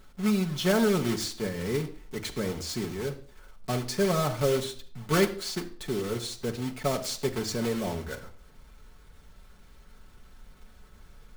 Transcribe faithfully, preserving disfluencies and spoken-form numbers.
"We generally stay," explained Celia, "until our host breaks it to us that he can't stick us any longer."